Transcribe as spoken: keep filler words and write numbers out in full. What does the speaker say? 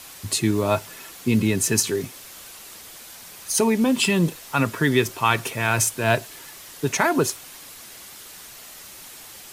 to uh, the Indians' history. So we mentioned on a previous podcast that the tribe was